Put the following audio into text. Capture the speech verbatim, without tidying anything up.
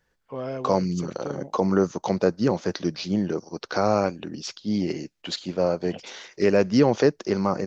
Ouais, ouais, Comme, euh, exactement. comme, le, comme tu as dit, en fait, le gin, le vodka, le whisky et tout ce qui va avec. Et elle a dit, en fait, elle m'a,